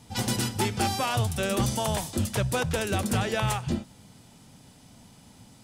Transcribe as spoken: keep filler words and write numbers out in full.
Dime pa' dónde vamos después de la playa.